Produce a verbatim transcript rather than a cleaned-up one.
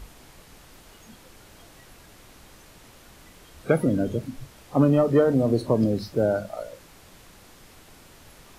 Definitely, no, definitely. I mean, the, the only obvious problem is that